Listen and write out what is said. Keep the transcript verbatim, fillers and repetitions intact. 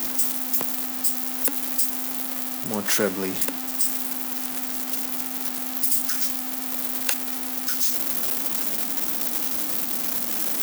More trebly.